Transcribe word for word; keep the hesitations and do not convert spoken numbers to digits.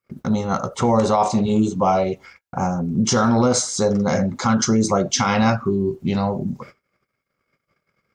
I mean, a Tor is often used by um, journalists in, in countries like China who, you know,